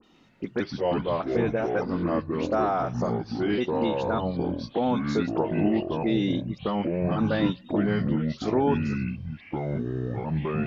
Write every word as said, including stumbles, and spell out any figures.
que o pessoal da Feira de Artesanato está estão pondo seus produtos e estão também colhendo os frutos.